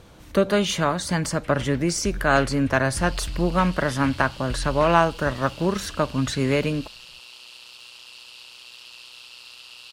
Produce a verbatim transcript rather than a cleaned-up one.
Tot això sense perjudici que els interessats puguen presentar qualsevol altre recurs que considerin